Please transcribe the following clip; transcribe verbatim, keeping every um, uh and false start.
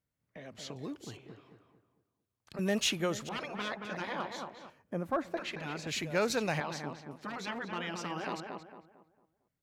Absolutely. And then she goes running back to the house. And the first thing she does is she goes in the house and throws everybody else out of the house.